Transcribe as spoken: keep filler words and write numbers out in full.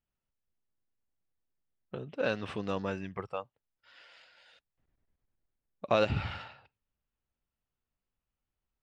Pronto, é, no fundo é o mais importante. Olha,